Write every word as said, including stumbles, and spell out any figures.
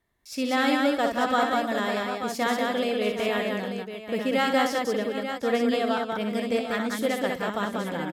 ശിലായുഗ കഥാപാത്രങ്ങളായ പിശാചുക്കളെ വേട്ടയാടുന്ന ബഹിരാകാശകുലം തുടങ്ങിയവ രംഗത്തെ അനശ്വര കഥാപാത്രങ്ങളാണ്.